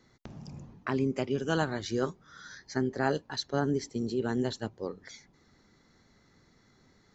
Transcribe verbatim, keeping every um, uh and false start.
A l'interior de la regió central es poden distingir bandes de pols.